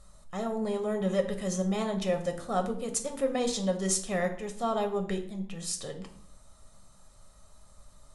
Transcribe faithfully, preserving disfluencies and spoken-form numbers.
I only learned of it because the manager of the club who gets information of this character thought I would be interested.